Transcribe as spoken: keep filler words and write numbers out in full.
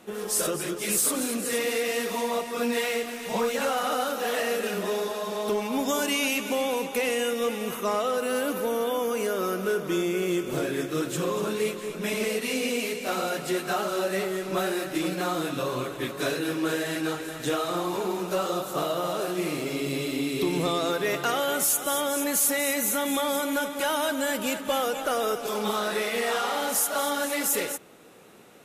सबकी सुनते हो अपने हो या गैर हो, तुम गरीबों के गमखार हो या नबी। भर दो झोली मेरी ताजदारे मदीना, लौट कर मैं न जाऊंगा खाली। तुम्हारे आस्तान से ज़माना क्या नहीं पाता, तुम्हारे आस्तान से